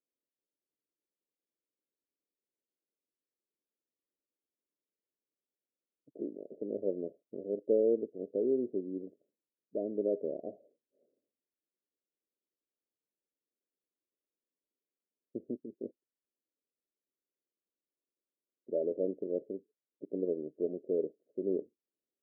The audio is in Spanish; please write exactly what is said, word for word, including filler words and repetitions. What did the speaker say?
Sí, no, eso mejor no. Mejor todo lo que nos ayude y seguir dándola toda. Dale, Juan, que gracias. Tu conversación estuvo muy chévere. Estuvo muy bien.